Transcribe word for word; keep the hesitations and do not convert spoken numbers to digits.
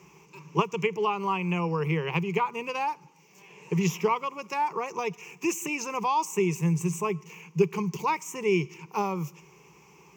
Let the people online know we're here. Have you gotten into that? Have you struggled with that, right? Like this season of all seasons, it's like the complexity of